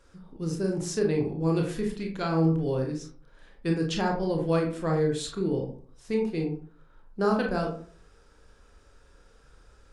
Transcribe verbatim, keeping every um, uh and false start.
was then sitting, one of fifty gowned boys, in the chapel of Whitefriars School, thinking not about